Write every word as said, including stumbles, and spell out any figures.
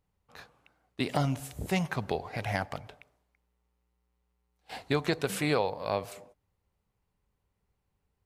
The unthinkable had happened. You'll get the feel of